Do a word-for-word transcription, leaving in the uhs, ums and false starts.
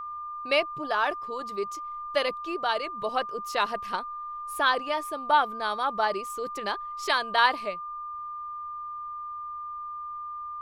ਮੈਂ ਪੁਲਾੜ ਖੋਜ ਵਿੱਚ ਤਰੱਕੀ ਬਾਰੇ ਬਹੁਤ ਉਤਸ਼ਾਹਿਤ ਹਾਂ! ਸਾਰੀਆਂ ਸੰਭਾਵਨਾਵਾਂ ਬਾਰੇ ਸੋਚਣਾ ਸ਼ਾਨਦਾਰ ਹੈ।